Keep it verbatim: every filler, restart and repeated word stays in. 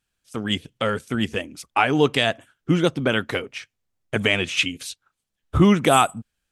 three or three things. I look at who's got the better coach, advantage Chiefs. Who's got